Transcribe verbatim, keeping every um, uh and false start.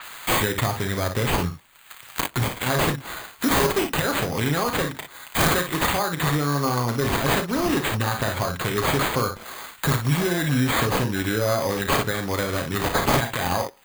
they're talking about this, and I said, just be careful, you know? I said, I said, it's hard because you don't know all this. I said, really, it's not that hard, Kate. It's just for, because we use social media or Instagram, whatever that means, to check out